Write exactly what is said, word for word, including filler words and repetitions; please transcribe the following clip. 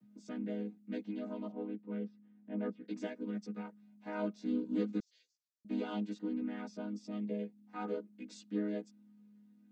Sunday, making your home a holy place. And that's exactly what it's about. How to live this beyond just going to Mass on Sunday. How to experience